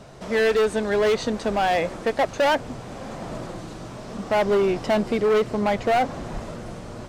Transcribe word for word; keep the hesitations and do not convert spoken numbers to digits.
Here it is in relation to my pickup truck. I'm probably ten feet away from my truck.